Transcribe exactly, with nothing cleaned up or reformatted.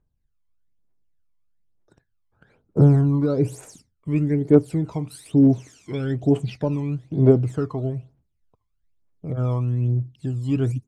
Ähm, ja, ich, wegen der Migration kommt es zu äh, großen Spannungen in der Bevölkerung. Ähm, jeder sieht